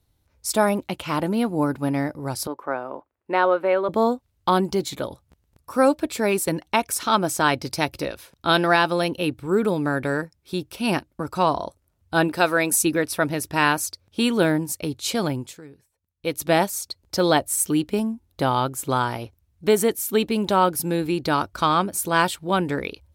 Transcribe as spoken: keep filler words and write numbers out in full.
Starring Academy Award winner Russell Crowe. Now available on digital. Crowe portrays an ex-homicide detective, unraveling a brutal murder he can't recall. Uncovering secrets from his past, he learns a chilling truth. It's best to let sleeping dogs lie. Visit sleeping dogs movie dot com slash Wondery